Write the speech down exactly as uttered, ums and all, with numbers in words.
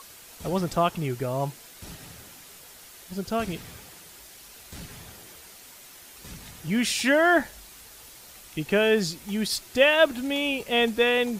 I wasn't talking to you, Gollum. I wasn't talking to you. You sure? Because you stabbed me and then